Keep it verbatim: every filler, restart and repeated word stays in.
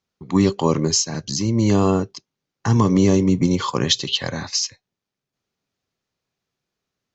بوی قرمه سبزی میاد، اما میای میبینی خورشت کرفسه.